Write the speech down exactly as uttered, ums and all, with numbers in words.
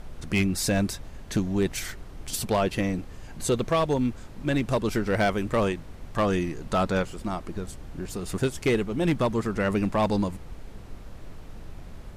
being sent to which supply chain. So the problem many publishers are having, probably probably Dotdash is not because you're so sophisticated, but many publishers are having a problem of